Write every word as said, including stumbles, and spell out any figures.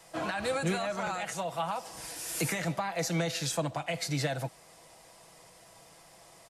Nou, nu hebben we het, nu wel, hebben we het echt wel gehad. Ik kreeg een paar sms'jes van een paar exen die zeiden van...